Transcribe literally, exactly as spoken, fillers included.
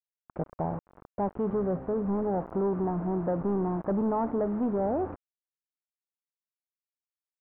करता है, ताकि जो वेसल्स हैं वो ऑक्लूड ना हो, दबी ना, कभी नॉट लग भी जाए